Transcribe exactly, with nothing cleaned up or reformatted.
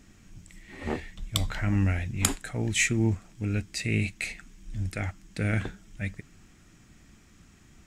your camera. Your cold shoe will take an adapter like this.